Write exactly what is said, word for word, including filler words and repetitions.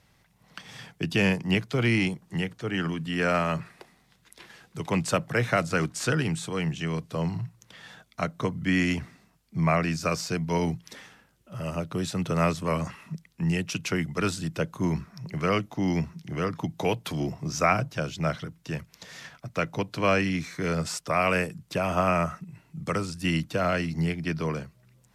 Viete, niektorí, niektorí ľudia dokonca prechádzajú celým svojim životom, ako by mali za sebou, ako by som to nazval, niečo, čo ich brzdí, takú veľkú, veľkú kotvu, záťaž na chrbte. A tá kotva ich stále ťahá, brzdí, ťahá ich niekde dole.